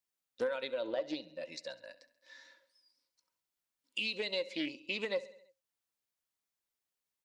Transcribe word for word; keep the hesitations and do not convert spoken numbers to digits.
They're not even alleging that he's done that. Even if he, even if